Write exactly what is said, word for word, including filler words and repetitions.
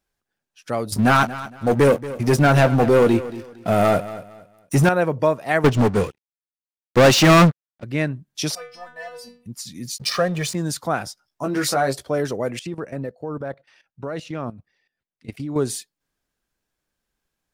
Stroud's not mobility. He does not have mobility. Uh, he does not have above average mobility. Bryce Young, again, just like Jordan Addison, it's, it's a trend you're seeing in this class. Undersized players at wide receiver and at quarterback. Bryce Young, if he was